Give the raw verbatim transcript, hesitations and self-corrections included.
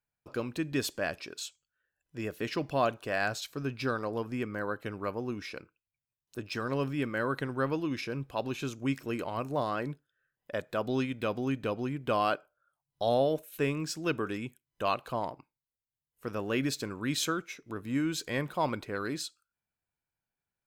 Welcome to Dispatches, the official podcast for the Journal of the American Revolution. The Journal of the American Revolution publishes weekly online at w w w dot all things liberty dot com. For the latest in research, reviews, and commentaries,